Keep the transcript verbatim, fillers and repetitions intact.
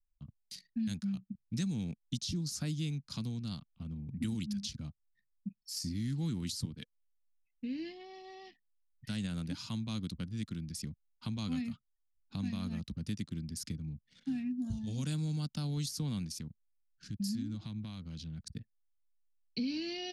なんか、でも一応再現可能なあの料理たちがすごい美味しそうで、えー、ダイナーなんでハンバーグとか出てくるんですよ。ハンバーガーか、はい、ハンバーガーとか出てくるんですけども、はいはい、これもまた美味しそうなんですよ。普通のハンバーガーじゃなくて。えー、